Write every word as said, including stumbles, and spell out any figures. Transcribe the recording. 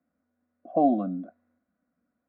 Poland.